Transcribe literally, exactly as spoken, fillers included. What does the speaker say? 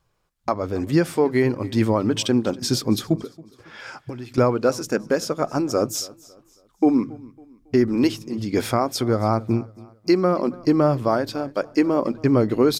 Aber wenn wir vorgehen und die wollen mitstimmen, dann ist es uns Hupe. Und ich glaube, das ist der bessere Ansatz, um eben nicht in die Gefahr zu geraten, immer und immer weiter, bei immer und immer größeren